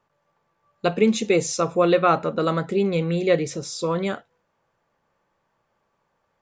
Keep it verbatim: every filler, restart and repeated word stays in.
La principessa fu allevata dalla matrigna Emilia di Sassonia-Anhalt.